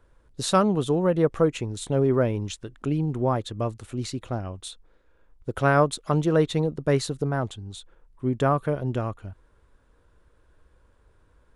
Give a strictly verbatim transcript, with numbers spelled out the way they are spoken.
The sun was already approaching the snowy range that gleamed white above the fleecy clouds. The clouds, undulating at the base of the mountains, grew darker and darker.